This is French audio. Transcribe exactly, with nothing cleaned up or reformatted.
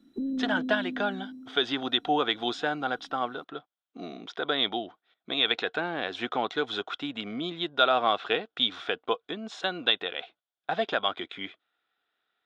Tu sais, dans le temps à l'école, là, vous faisiez vos dépôts avec vos scènes dans la petite enveloppe, là. Hum, c'était bien beau. Mais avec le temps, ce vieux compte-là vous a coûté des milliers de dollars en frais, puis vous ne faites pas une scène d'intérêt. Avec la banque Q,